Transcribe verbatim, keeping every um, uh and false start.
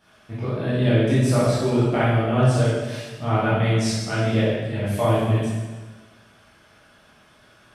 Uh, you know, it did start to score with a bang on nine, so uh, that means I only get you know five minutes